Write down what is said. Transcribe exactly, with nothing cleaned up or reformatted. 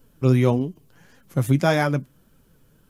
Lo jong. Vervita ja de